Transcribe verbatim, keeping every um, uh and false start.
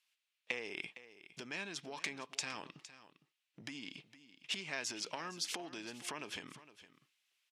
A. The man is walking uptown. B. He has his arms folded in front of him.